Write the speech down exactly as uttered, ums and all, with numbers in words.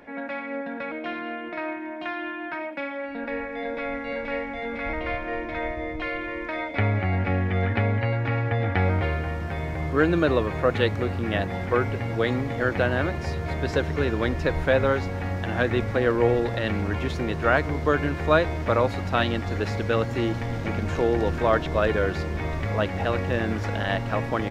We're in the middle of a project looking at bird wing aerodynamics, specifically the wingtip feathers and how they play a role in reducing the drag of a bird in flight, but also tying into the stability and control of large gliders like pelicans, uh, California